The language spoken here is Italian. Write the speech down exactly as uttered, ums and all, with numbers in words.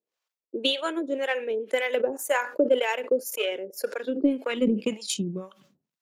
Vivono generalmente nelle basse acque delle aree costiere, soprattutto in quelle ricche di cibo.